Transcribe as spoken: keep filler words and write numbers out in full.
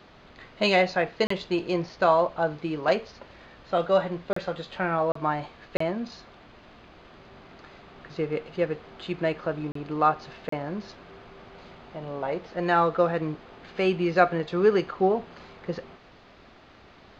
Hey guys, so I finished the install of the lights. So I'll go ahead and first I'll just turn on all of my fans. Because if, if you have a cheap nightclub, you need lots of fans and lights. And now I'll go ahead and fade these up, and it's really cool because